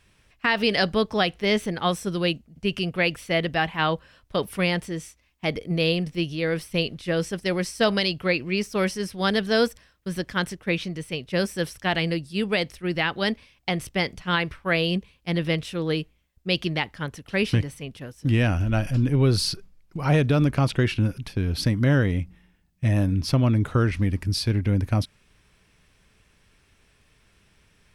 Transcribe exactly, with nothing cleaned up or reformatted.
having a book like this, and also the way Deacon Greg said about how Pope Francis had named the year of Saint Joseph. There were so many great resources. One of those was the consecration to Saint Joseph. Scott, I know you read through that one and spent time praying and eventually making that consecration to Saint Joseph. Yeah, and I, and it was, I had done the consecration to Saint Mary, and someone encouraged me to consider doing the consecration